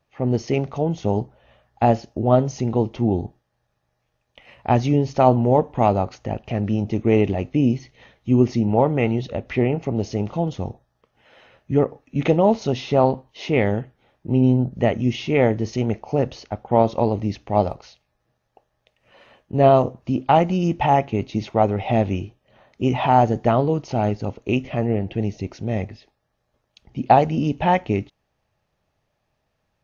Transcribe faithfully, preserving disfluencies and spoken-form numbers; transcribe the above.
from the same console as one single tool. As you install more products that can be integrated like these, you will see more menus appearing from the same console. You're, you can also shell share, meaning that you share the same Eclipse across all of these products. Now, the I D E package is rather heavy. It has a download size of eight hundred twenty-six megs. The I D E package